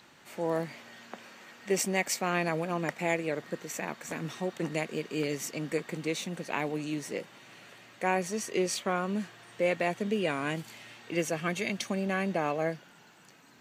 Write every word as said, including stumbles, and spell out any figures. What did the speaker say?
For this next vine, I went on my patio to put this out because I'm hoping that it is in good condition because I will use it. Guys, this is from Bed Bath and Beyond. It is one hundred twenty-nine dollars.